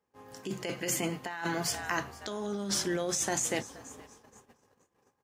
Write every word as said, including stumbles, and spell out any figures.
y te presentamos a todos los sacerdotes